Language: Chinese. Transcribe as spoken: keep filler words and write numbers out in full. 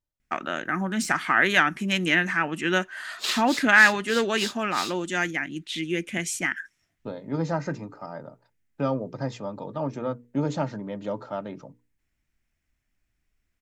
的，然后跟小孩一样天天黏着它，我觉得好可爱。我觉得我以后老了我就要养一只约克夏。对，约克夏是挺可爱的，虽然我不太喜欢狗，但我觉得约克夏是里面比较可爱的一种。